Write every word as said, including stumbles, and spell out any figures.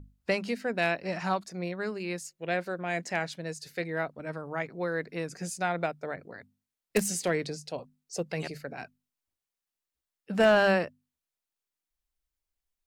Thank you for that. It helped me release whatever my attachment is to figure out whatever right word is, because it's not about the right word. It's the story you just told. So thank yep. you for that. The